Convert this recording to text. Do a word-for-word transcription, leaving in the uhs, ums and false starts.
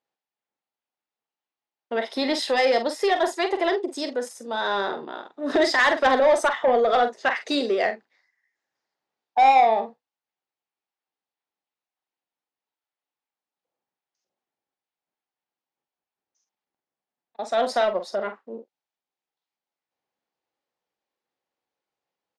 طب احكي لي شوية. بصي أنا سمعت كلام كتير بس ما, ما مش عارفة هل هو صح ولا غلط، فاحكي لي يعني. اه. أسعاره صعبة بصراحة.